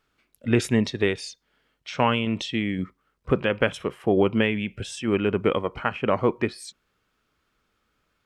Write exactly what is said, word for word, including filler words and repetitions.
listening to this, trying to put their best foot forward, maybe pursue a little bit of a passion. I hope this